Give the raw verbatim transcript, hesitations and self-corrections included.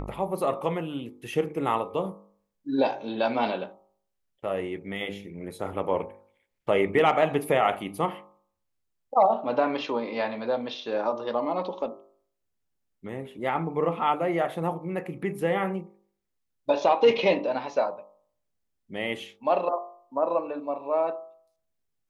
انت حافظ ارقام التيشيرت اللي على الظهر؟ لا للأمانة لا. طيب ماشي، من سهله برضه. طيب بيلعب قلب دفاع اكيد صح؟ اه ما دام مش وي- يعني ما دام مش أظهرة معناته قلب. ماشي يا عم، بالراحه عليا عشان هاخد منك البيتزا يعني. بس أعطيك هنت، أنا حساعدك. ماشي. مرة مرة من المرات